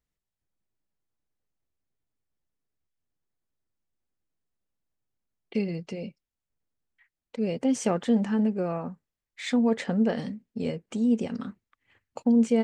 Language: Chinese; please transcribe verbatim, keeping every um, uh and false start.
对对对对，但小镇它那个生活成本也低一点嘛。